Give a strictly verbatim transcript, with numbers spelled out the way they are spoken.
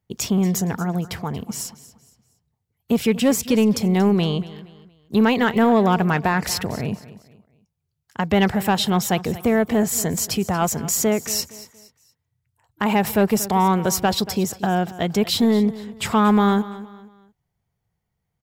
teens and early twenties. If you're just getting to know me, you might not know a lot of my backstory. I've been a professional psychotherapist since two thousand six. I have focused on the specialties of addiction, trauma,